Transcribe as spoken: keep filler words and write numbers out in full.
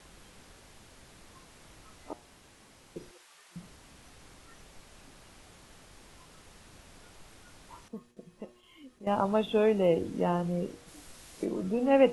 Ya ama şöyle yani dün evet